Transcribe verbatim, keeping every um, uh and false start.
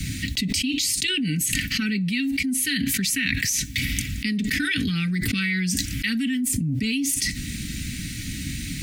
to teach students how to give consent for sex. And current law requires evidence-based